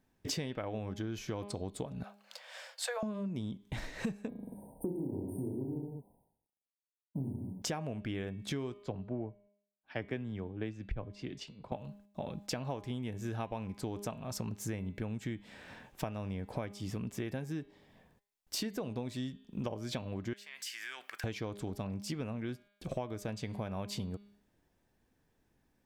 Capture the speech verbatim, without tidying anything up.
欠一百万我就是需要周转了、啊。所以呢，你加盟别人，就总部还跟你有类似剽窃的情况哦。讲好听一点是他帮你做账啊什么之类，你不用去烦恼你的会计什么之类。但是其实这种东西，老实讲，我觉得现在其实都不太需要做账，你基本上就是花个三千块，然后请一个